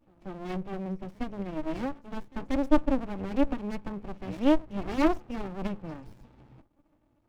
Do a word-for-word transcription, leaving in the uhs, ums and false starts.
En la implementació d'una idea, les patents de programari permeten protegir idees i algoritmes.